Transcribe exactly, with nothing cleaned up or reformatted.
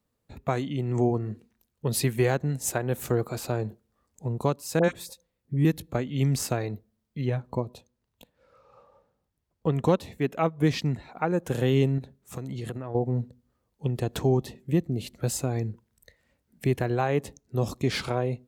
bei ihnen wohnen, und sie werden seine Völker sein. Und Gott selbst wird bei ihm sein, ihr Gott. Und Gott wird abwischen alle Tränen von ihren Augen, und der Tod wird nicht mehr sein. Weder Leid noch Geschrei,